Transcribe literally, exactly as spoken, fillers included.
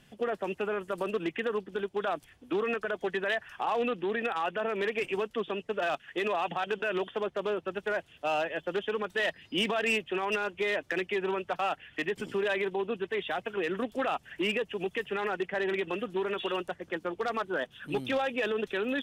ಕೂಡ ಸಂಸದರ ಹತ್ರ ಬಂದು ಲಿಖಿತ ರೂಪದಲ್ಲಿ ಕೂಡ ದೂರನ್ನು ಕೂಡ ಕೊಟ್ಟಿದ್ದಾರೆ. ಆ ಒಂದು ದೂರಿನ ಆಧಾರದ ಮೇರೆಗೆ ಇವತ್ತು ಸಂಸದ ಏನು ಆ ಭಾಗದ ಲೋಕಸಭಾ ಸಭಾ ಸದಸ್ಯರ ಸದಸ್ಯರು ಮತ್ತೆ ಈ ಬಾರಿ ಚುನಾವಣಾಕ್ಕೆ ಕಣಕ್ಕೆ ಇರುವಂತಹ ತೇಜಸ್ವಿ ಸೂರ್ಯ ಆಗಿರ್ಬೋದು ಜೊತೆಗೆ ಶಾಸಕರು ಎಲ್ಲರೂ ಕೂಡ ಈಗ ಮುಖ್ಯ ಚುನಾವಣಾ ಅಧಿಕಾರಿಗಳಿಗೆ ಬಂದು ದೂರನ್ನು ಕೊಡುವಂತಹ ಕೆಲಸ ಕೂಡ ಮಾಡ್ತಿದ್ದಾರೆ. ಮುಖ್ಯವಾಗಿ ಅಲ್ಲೊಂದು ಕೆಲವೊಂದು